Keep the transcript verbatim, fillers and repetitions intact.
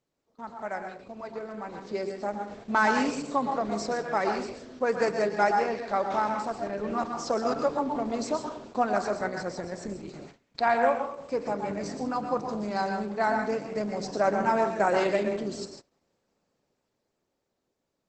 Para mí, como ellos lo manifiestan, maíz, compromiso de país, pues desde el Valle del Cauca vamos a tener un absoluto compromiso con las organizaciones indígenas. Claro que también es una oportunidad muy grande de mostrar una verdadera inclusión.